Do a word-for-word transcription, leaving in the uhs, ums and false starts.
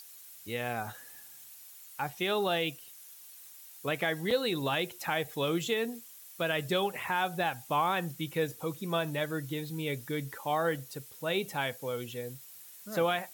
Yeah. I feel like, like I really like Typhlosion, but I don't have that bond because Pokemon never gives me a good card to play Typhlosion. Right. So I,